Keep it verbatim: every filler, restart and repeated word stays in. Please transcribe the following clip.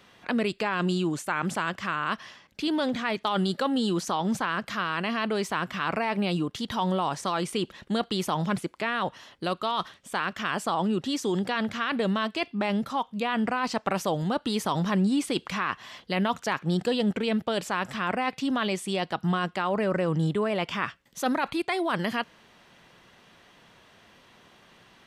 อเมริกามีอยู่สามสาขาที่เมืองไทยตอนนี้ก็มีอยู่สองสาขานะคะโดยสาขาแรกเนี่ยอยู่ที่ทองหล่อซอยสิบเมื่อปีสองพันสิบเก้าแล้วก็สาขาสองอยู่ที่ศูนย์การค้าเดอะมาร์เก็ตแบงคอกย่านราชประสงค์เมื่อปีสองพันยี่สิบค่ะและนอกจากนี้ก็ยังเตรียมเปิดสาขาแรกที่มาเลเซียกับมาเก๊าเร็วๆนี้ด้วยแหละค่ะสำหรับที่ไต้หวันนะคะ